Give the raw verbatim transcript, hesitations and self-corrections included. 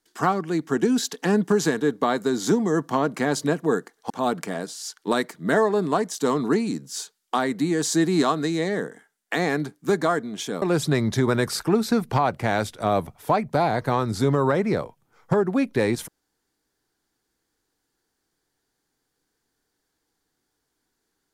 Proudly produced and presented by the Zoomer Podcast Network. Podcasts like Marilyn Lightstone Reads, Idea City on the Air, and The Garden Show. You're listening to an exclusive podcast of Fight Back on Zoomer Radio. Heard weekdays.